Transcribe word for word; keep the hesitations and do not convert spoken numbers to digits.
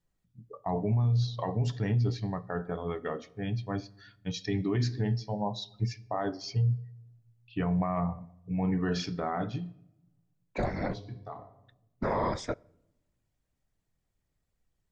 algumas, alguns clientes, assim, uma cartela legal de clientes, mas a gente tem dois clientes que são nossos principais, assim, que é uma, uma universidade e um Tá. hospital. Nossa,